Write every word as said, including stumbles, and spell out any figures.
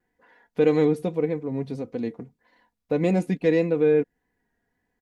Pero me gustó, por ejemplo, mucho esa película. También estoy queriendo ver.